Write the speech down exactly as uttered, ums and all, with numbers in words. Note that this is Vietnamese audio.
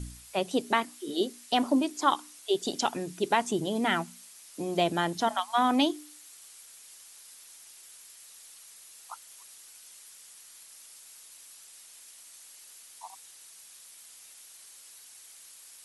Cái thịt ba chỉ ấy, em không biết chọn thì chị chọn thịt ba chỉ như thế nào, ừm, để mà cho nó ngon ấy?